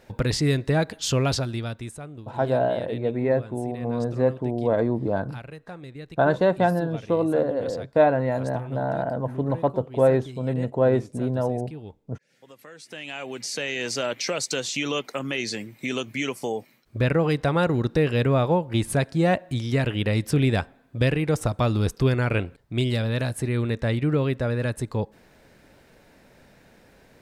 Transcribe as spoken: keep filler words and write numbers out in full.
Presidenteak solasaldi bat izan du. حاجة إيجابيات ومميزات وعيوب يعني. فأنا شايف يعني إن الشغل فعلا يعني إحنا المفروض نخطط كويس ونبني كويس لينا و Well, the first thing I would say is uh, trust us, you look amazing. You look beautiful. Berrogeita hamar urte geroago gizakia ilargira itzuli da. Berriro zapaldu ez duen arren. Mila bederatziehun eta hirurogeita bederatziko